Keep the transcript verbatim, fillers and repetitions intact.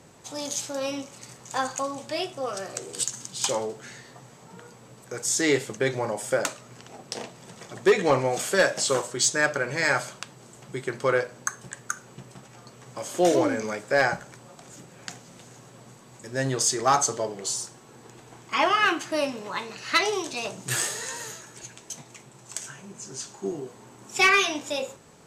We find a whole big one. So, let's see if a big one will fit. A big one won't fit, so if we snap it in half, we can put it a full one in like that. And then you'll see lots of bubbles. I want to put in one hundred. Science is cool. Science is